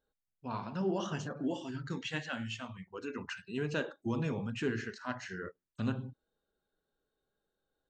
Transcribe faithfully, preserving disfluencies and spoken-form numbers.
哇，那我好像我好像更偏向于像美国这种成绩，因为在国内我们确实是它只可能